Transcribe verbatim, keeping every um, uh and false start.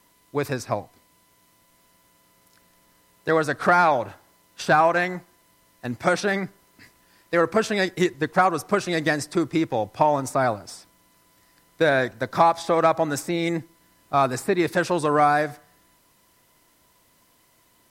with his hope. There was a crowd shouting and pushing. They were pushing. The crowd was pushing against two people, Paul and Silas. The, the cops showed up on the scene. Uh, the city officials arrive.